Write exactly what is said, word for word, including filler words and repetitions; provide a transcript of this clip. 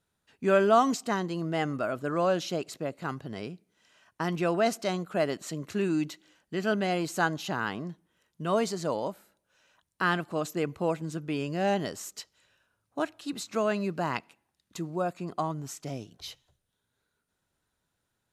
You're a long-standing member of the Royal Shakespeare Company, and your West End credits include Little Mary Sunshine, Noises Off, and, of course, The Importance of Being Earnest. What keeps drawing you back to working on the stage?